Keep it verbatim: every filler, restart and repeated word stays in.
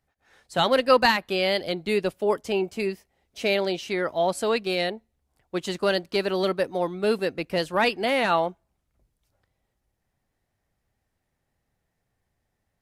So I'm going to go back in and do the fourteen tooth channeling shear also again, which is going to give it a little bit more movement, because right now